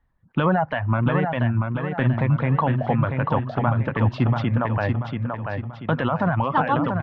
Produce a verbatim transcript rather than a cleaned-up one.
แล้วเวลาแตกมันไม่ได้เป็นมันไม่ได้เป็นเพลงเพลงคมคมแบบกระจกใช่ไหมมันจะเป็นชิ้นชิ้นออกไปชิ้นออกไปเออแต่ลักษณะมันก็คล้ายกระจก